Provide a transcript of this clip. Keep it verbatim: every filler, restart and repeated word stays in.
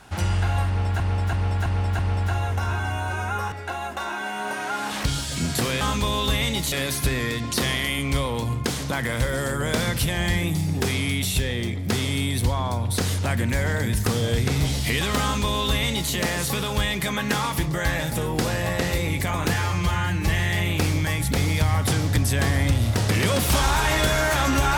Twelve in your chested tangle like a hurricane. We shake these walls like an earthquake. Hear the rumble in your chest, feel the wind coming off your breath away. Calling out my name makes me hard to contain. You're fire, I'm light.